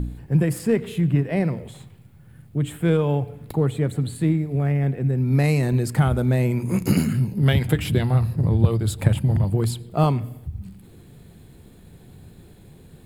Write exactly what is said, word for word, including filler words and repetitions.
And day six, you get animals, which fill, of course, you have some sea, land, and then man is kind of the main main fixture there. I'm going to lower this, catch more of my voice. Um,